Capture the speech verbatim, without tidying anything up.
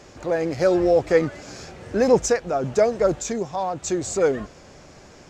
Hill walking. Little tip though, don't go too hard too soon.